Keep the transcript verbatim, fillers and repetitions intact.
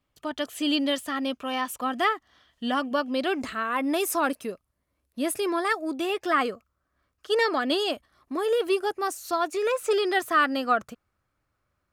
पटक सिलिन्डर सार्ने प्रयास गर्दा लगभग मेरो ढाड नै सड्कियो। यसले मलाई उदेक लायो किनभने मैले विगतमा सजिलै सिलिन्डर सार्ने गर्थेँ।